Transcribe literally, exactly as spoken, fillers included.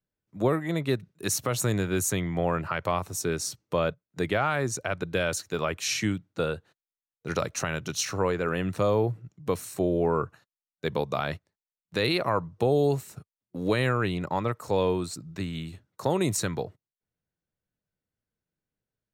we're going to get especially into this thing more in Hypothesis, but the guys at the desk that like shoot the, they're like trying to destroy their info before they both die. They are both wearing on their clothes the cloning symbol.